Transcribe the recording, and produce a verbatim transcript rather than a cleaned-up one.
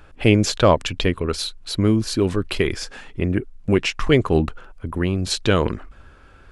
Haynes stopped to take out a smooth silver case in which twinkled a green stone.